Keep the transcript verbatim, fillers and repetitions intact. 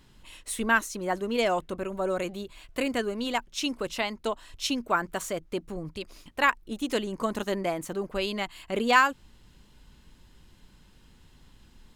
sui massimi dal duemilaotto per un valore di trentaduemilacinquecentocinquantasette punti. Tra i titoli in controtendenza, dunque in rialzo,